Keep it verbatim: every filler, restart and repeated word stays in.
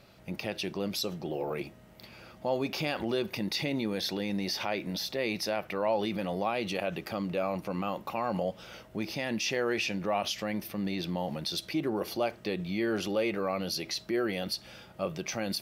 and catch a glimpse of glory. While we can't live continuously in these heightened states, after all, even Elijah had to come down from Mount Carmel, we can cherish and draw strength from these moments. As Peter reflected years later on his experience of the transformation